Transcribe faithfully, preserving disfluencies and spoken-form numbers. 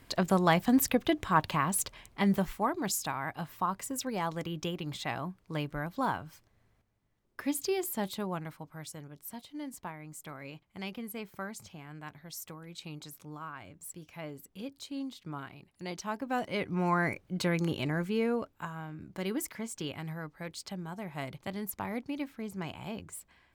of the Life Unscripted podcast and the former star of Fox's reality dating show, Labor of Love. Christy is such a wonderful person with such an inspiring story, and I can say firsthand that her story changes lives because it changed mine. And I talk about it more during the interview, um, but it was Christy and her approach to motherhood that inspired me to freeze my eggs.